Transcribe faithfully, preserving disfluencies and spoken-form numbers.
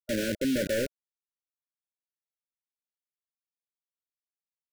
हाँ तुम बताओ।